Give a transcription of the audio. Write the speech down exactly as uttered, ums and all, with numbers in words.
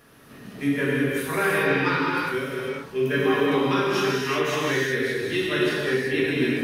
die der freien Markt und der Manchen ausschlägt, jeweils der